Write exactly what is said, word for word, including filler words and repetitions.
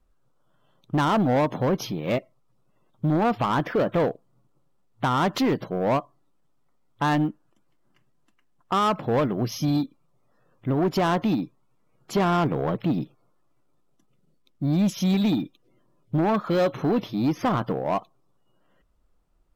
拿摩婆伽，摩伐特豆，达智陀，安，阿婆卢悉，卢迦帝，迦罗帝，夷悉利，摩诃菩提萨埵。